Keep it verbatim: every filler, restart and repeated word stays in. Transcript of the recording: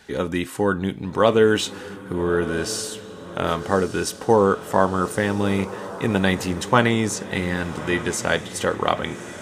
of the four Newton brothers, who were this um, part of this poor farmer family in the nineteen twenties, and they decide to start robbing